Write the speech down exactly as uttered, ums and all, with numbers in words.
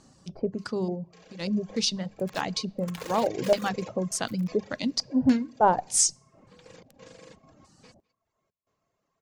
typical, you know, nutritionist or dietitian role. They might be called something different, mm-hmm. but